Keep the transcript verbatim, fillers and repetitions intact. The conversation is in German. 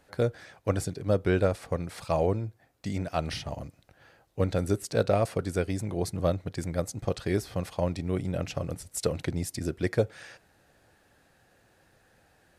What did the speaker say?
und es sind immer Bilder von Frauen, die ihn anschauen. Und dann sitzt er da vor dieser riesengroßen Wand mit diesen ganzen Porträts von Frauen, die nur ihn anschauen und sitzt da und genießt diese Blicke.